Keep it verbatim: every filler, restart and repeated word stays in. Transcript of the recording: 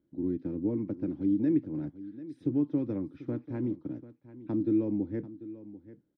گروه طالبان به تنهایی نمیتواند ثبات را در آن کشور تامین کند. حمدالله محب